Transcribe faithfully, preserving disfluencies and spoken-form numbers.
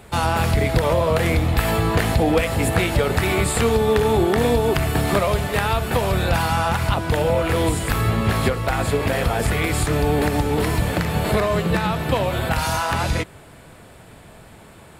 Γρηγόρη που έχεις τη γιορτή σου, χρόνια πολλά από όλους γιορτάζουμε μαζί σου. Χρόνια πολλά.